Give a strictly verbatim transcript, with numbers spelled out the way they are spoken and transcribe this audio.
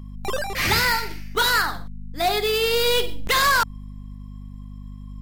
Round one, ready, go!